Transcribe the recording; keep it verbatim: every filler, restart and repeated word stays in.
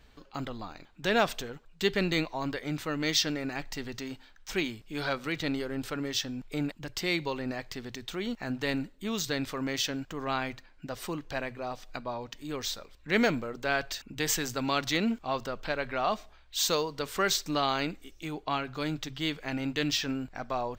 underline. Then after, depending on the information in activity three, you have written your information in the table in activity three, and then use the information to write the full paragraph about yourself. Remember that this is the margin of the paragraph, so the first line you are going to give an indentation about